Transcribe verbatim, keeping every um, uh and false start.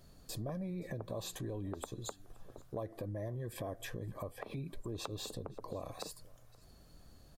Many industrial uses, like the manufacturing of heat-resistant glass.